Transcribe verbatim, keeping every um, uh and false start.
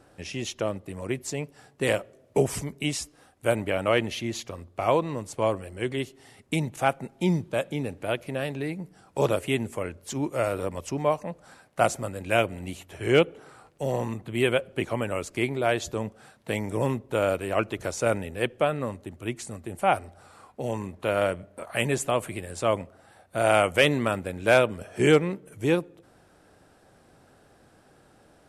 Ein Schießstand im Oritzing, der offen ist, werden wir einen neuen Schießstand bauen, und zwar, wenn möglich, in Pfatten in, in den Berg hineinlegen oder auf jeden Fall zu, äh, zumachen, dass man den Lärm nicht hört. Und wir bekommen als Gegenleistung den Grund, äh, die alte Kaserne in Eppern und in Brixen und in Fahren. Und äh, eines darf ich Ihnen sagen, äh, wenn man den Lärm hören wird,